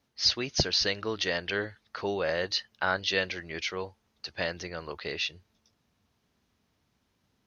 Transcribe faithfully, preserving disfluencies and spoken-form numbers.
Suites are single-gender, co-ed, and gender-neutral, depending on location.